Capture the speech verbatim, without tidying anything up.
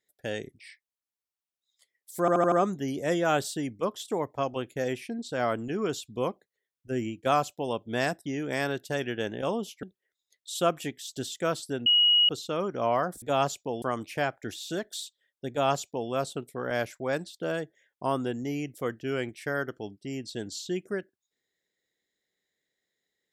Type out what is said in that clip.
page. From the A I C Bookstore publications, our newest book, The Gospel of Matthew, Annotated and Illustrated. Subjects discussed in the episode are Gospel from Chapter six, the Gospel lesson for Ash Wednesday on the need for doing charitable deeds in secret,